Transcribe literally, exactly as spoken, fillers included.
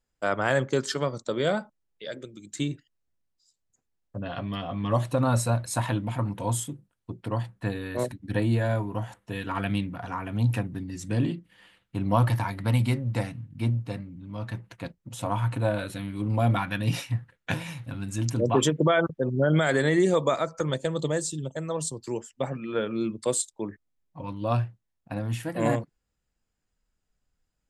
فمعالم كده تشوفها في الطبيعة هي أجمد بكتير. انا اما اما رحت انا سا- ساحل البحر المتوسط، كنت رحت اه. اسكندريه ورحت العلمين. بقى العلمين كانت بالنسبه لي المايه كانت عجباني جدا جدا. المايه كانت كانت بصراحه كده زي ما بيقولوا مايه معدنيه. لما نزلت انت البحر. شفت بقى المياه المعدنية دي، هو بقى أكتر مكان متميز في المكان ده مرسى مطروح في البحر المتوسط كله. والله انا مش فاكر انا اه.